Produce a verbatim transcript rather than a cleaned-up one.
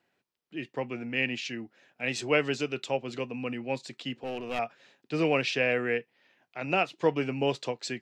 is probably the main issue. And it's whoever's at the top has got the money, wants to keep hold of that, doesn't want to share it. And that's probably the most toxic